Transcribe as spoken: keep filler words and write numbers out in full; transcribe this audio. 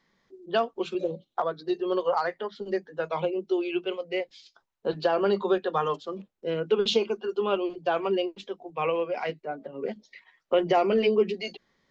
যাও অসুবিধা নেই। আবার যদি তুমি মনে করো আরেকটা অপশন দেখতে চাও তাহলে কিন্তু ইউরোপের মধ্যে জার্মানি খুব একটা ভালো অপশন। তবে সেক্ষেত্রে তোমার ওই জার্মান ল্যাঙ্গুয়েজটা খুব ভালোভাবে আয়ত্তে আনতে হবে, কারণ জার্মান ল্যাঙ্গুয়েজ যদি